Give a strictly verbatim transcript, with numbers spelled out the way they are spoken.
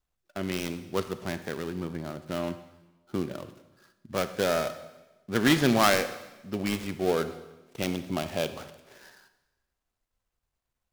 I mean, was the plant there really moving on its own? Who knows? But uh, the reason why the Ouija board came into my head was